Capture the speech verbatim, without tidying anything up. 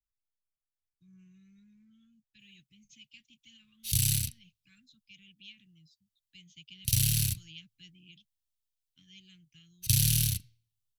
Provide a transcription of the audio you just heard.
Mm, pero yo pensé que a ti te daban un día de descanso, que era el viernes. Pensé que de pronto podías pedir adelantado.